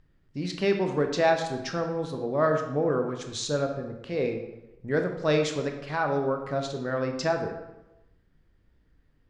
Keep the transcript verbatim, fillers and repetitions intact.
These cables were attached to the terminals of a large motor which was set up in the cave near the place where the cattle were customarily tethered.